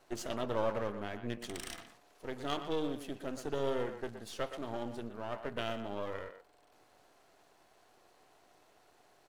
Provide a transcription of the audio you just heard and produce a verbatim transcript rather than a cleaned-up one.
is another order of magnitude. For example, if you consider the destruction of homes in Rotterdam or